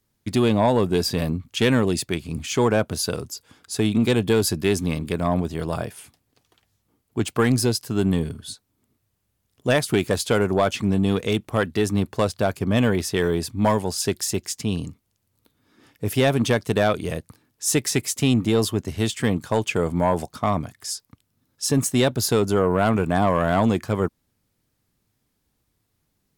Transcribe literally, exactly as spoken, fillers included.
doing all of this in, generally speaking, short episodes, so you can get a dose of Disney and get on with your life. Which brings us to the news. Last week I started watching the new eight-part Disney Plus documentary series, Marvel six sixteen. If you haven't checked it out yet, six sixteen deals with the history and culture of Marvel Comics. Since the episodes are around an hour, I only covered